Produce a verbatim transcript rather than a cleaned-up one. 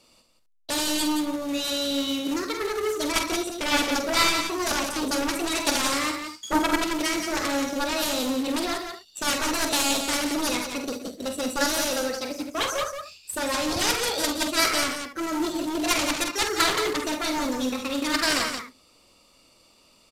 En, eh, no recuerdo cómo se llama la actriz, pero la película es como de una señora que ya un poco más entrada en su, en su vida de mujer mayor, se da cuenta de que está deprimida, que se decide de divorciar de su esposo, se va de viaje y empieza a como literalmente a gastar todos sus ahorros en pasear por el mundo mientras también trabaja